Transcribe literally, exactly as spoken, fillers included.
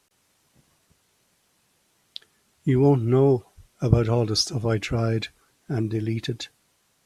You won't know about all the stuff I tried and deleted.